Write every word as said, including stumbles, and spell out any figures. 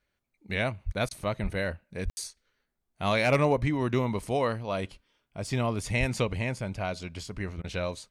Yeah, that's fucking fair. It's like, I don't know what people were doing before. Like, I've seen all this hand soap, hand sanitizer disappear from the shelves.